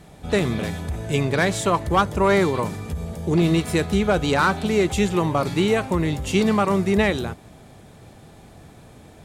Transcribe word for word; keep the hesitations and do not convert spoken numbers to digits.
Settembre. Ingresso a quattro euro. Un'iniziativa di Acli e Cis Lombardia con il Cinema Rondinella.